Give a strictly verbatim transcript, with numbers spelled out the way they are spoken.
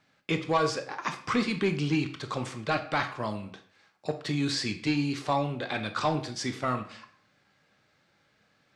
It was a pretty big leap to come from that background up to U C D, found an accountancy firm,